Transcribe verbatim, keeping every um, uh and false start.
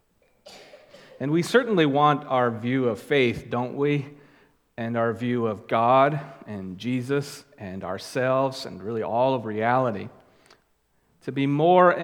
And we certainly want our view of faith, don't we? And our view of God and Jesus and ourselves and really all of reality to be more